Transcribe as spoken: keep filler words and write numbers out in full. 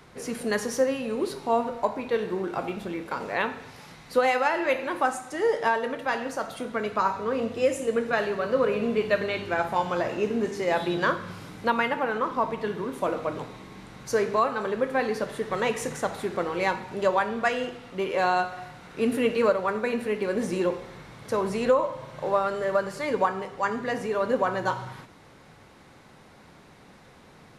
If necessary, use Hospital rule அப்படினு சொல்லிருக்காங்க. So evaluate na first uh, limit value substitute பண்ணி பார்க்கணும். In case limit value வந்து ஒரு indeterminate formula இருந்துச்சு அப்படினா நம்ம என்ன பண்ணனும்? Hospital rule follow பண்ணனும். So இப்போ நம்ம limit value substitute பண்ணா x க்கு substitute பண்ணோம் இல்லையா? இங்க one by uh, infinity வரும். one by infinity வந்து zero. So zero வந்து வந்துச்சுனா இது one. one plus zero வந்து one தான்.